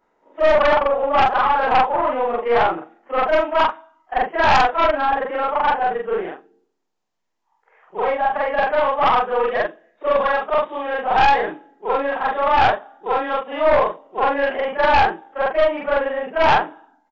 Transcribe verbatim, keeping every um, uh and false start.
سوف يخلق الله تعالى لها قرون يوم القيامة فتنفع الشاة القرن التي وضعتها في الدنيا. وإذا فإذا كان الله عز وجل سوف يقتص من البهائم ومن الحشرات ومن الطيور ومن الحيتان فكيف بالإنسان؟